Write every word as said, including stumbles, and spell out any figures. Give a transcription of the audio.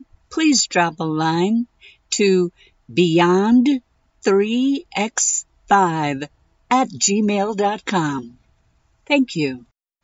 please drop a line to beyond three x five at gmail dot com. Thank you.